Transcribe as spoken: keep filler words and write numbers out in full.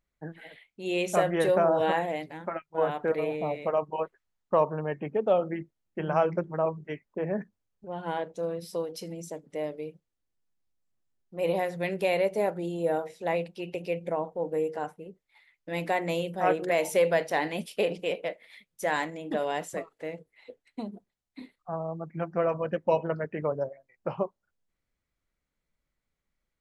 ये सब अभी जो ऐसा हुआ है ना, थोड़ा बहुत, बाप रे। हाँ थोड़ा बहुत प्रॉब्लमेटिक है, तो अभी फिलहाल तो थोड़ा देखते हैं। वहां तो सोच ही नहीं सकते अभी। मेरे हस्बैंड कह रहे थे अभी फ्लाइट की टिकट ड्रॉप हो गई काफी। मैं कहा नहीं भाई, अरे पैसे बचाने के लिए जान नहीं गवा सकते। हाँ मतलब थोड़ा बहुत प्रॉब्लमेटिक हो जाएगा नहीं तो।